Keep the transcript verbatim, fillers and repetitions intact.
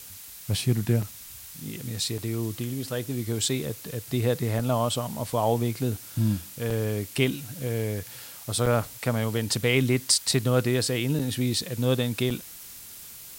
Hvad siger du der? Jamen, jeg siger, det er jo delvist rigtigt. Vi kan jo se, at, at det her, det handler også om at få afviklet mm. øh, gæld. Øh, og så kan man jo vende tilbage lidt til noget af det, jeg sagde indledningsvis, at noget af den gæld